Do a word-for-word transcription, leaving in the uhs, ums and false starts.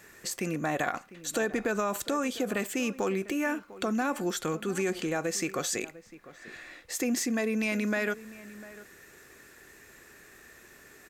στην ημέρα. Στο επίπεδο αυτό είχε βρεθεί η πολιτεία τον Αύγουστο του δύο χιλιάδες είκοσι. Στην σημερινή ενημέρωση